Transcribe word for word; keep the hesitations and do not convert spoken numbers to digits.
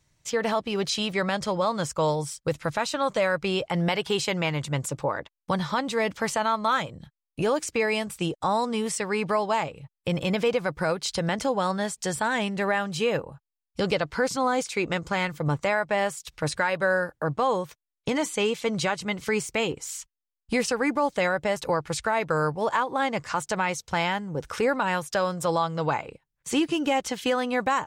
It's here to help you achieve your mental wellness goals with professional therapy and medication management support. one hundred percent online. You'll experience the all-new Cerebral Way, an innovative approach to mental wellness designed around you. You'll get a personalized treatment plan from a therapist, prescriber, or both in a safe and judgment-free space. Your Cerebral therapist or prescriber will outline a customized plan with clear milestones along the way, so you can get to feeling your best.